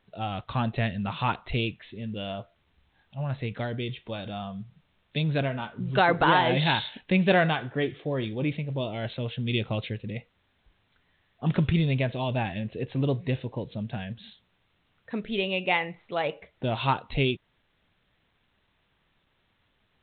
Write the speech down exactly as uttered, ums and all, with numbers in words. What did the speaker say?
uh, content, in the hot takes, in the, I don't want to say garbage, but um, things that are not garbage. Yeah, yeah, things that are not great for you. What do you think about our social media culture today? I'm competing against all that, and it's it's a little difficult sometimes. Competing against like the hot take.